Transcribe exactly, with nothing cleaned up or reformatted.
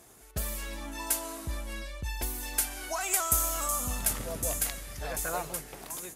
Waalaikumsalam.